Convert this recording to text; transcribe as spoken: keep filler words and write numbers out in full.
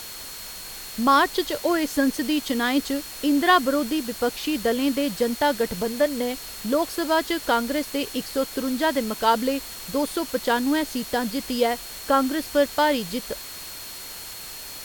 मार्च च होए संसदी चुनाएं च इंदिरा बरोधी विपक्षी दलें दे जनता गठबंधन ने लोकसभा च कांग्रेस दे इक सौ त्रुंजा दे मकाबले दो सौ पचानुए सीटां जित्तियै कांग्रेस पर भारी जित्त